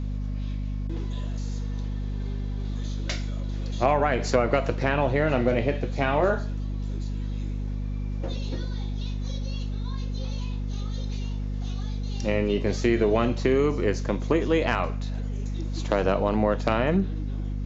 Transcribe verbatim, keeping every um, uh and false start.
All right, so I've got the panel here and I'm going to hit the power. And you can see the one tube is completely out. Let's try that one more time.